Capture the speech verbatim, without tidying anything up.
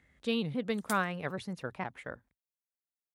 Jane had been crying ever since her capture.